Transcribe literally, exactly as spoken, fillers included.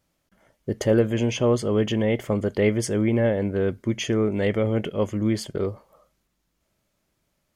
The television shows originate from the Davis Arena in the Buchel neighborhood of Louisville.